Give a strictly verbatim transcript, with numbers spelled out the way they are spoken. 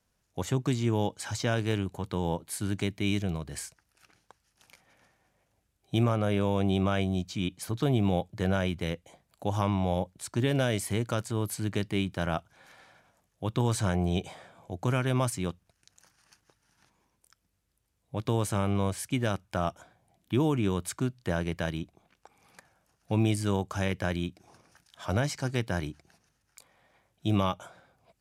お食事を差し上げることを続けているのです。今のように毎日外にも出ないでご飯も作れない生活を続けていたらお父さんに怒られますよ。お父さんの好きだった料理を作ってあげたり、お水を変えたり、話しかけたり、今